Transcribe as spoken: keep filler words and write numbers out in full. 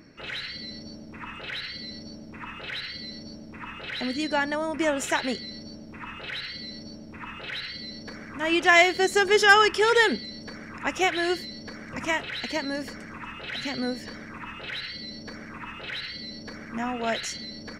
And with you gone, no one will be able to stop me. Now you die for some fish. Oh, it killed him. I can't move. I can't. I can't move. I can't move. Now what?